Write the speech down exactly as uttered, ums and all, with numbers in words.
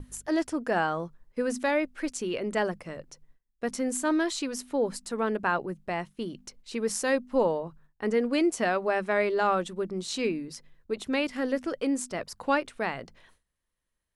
A little girl, who was very pretty and delicate, but in summer she was forced to run about with bare feet. She was so poor, and in winter wear very large wooden shoes, which made her little insteps quite red.